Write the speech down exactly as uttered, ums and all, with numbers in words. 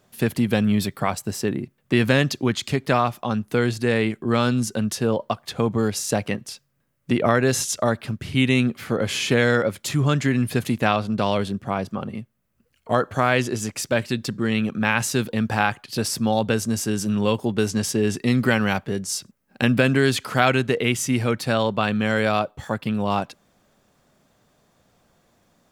fifty venues across the city. The event, which kicked off on Thursday, runs until October second. The artists are competing for a share of two hundred fifty thousand dollars in prize money. ArtPrize is expected to bring massive impact to small businesses and local businesses in Grand Rapids, and vendors crowded the A C Hotel by Marriott parking lot